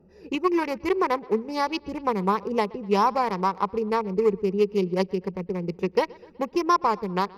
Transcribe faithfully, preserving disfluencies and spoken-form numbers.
இவங்களுடைய திருமணம் உண்மையாவே திருமணமா இல்லாட்டி வியாபாரமா அப்படின்னு தான் வந்து ஒரு பெரிய கேள்வியா கேட்கப்பட்டு வந்துட்டு இருக்கு. முக்கியமா பார்த்தோம்னா